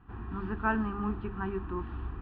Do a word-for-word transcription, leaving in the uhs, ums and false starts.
музыкальный мультик на ютуб